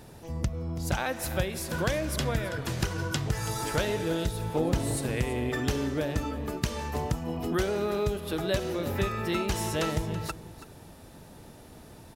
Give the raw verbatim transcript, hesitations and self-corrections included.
Sides face grand square, trailers for sale or rent. Roads are left for fifty cents.